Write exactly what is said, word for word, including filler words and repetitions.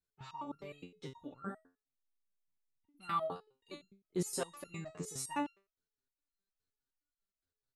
holiday decor. Now, it is so fitting that this is set